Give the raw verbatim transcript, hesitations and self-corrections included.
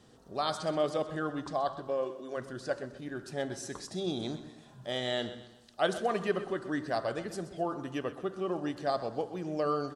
Last time I was up here, we talked about, we went through Second Peter ten to sixteen, and I just want to give a quick recap. I think it's important to give a quick little recap of what we learned